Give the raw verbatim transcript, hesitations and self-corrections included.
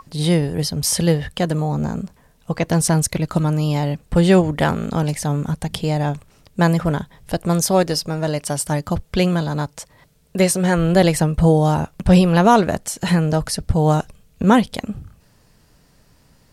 djur som slukade månen och att den sen skulle komma ner på jorden och liksom attackera människorna. För att man såg det som en väldigt så här, stark koppling mellan att det som hände liksom på, på himlavalvet hände också på marken.